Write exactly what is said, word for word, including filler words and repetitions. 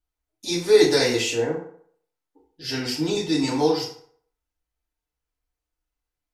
I wydaje się, że już nigdy nie można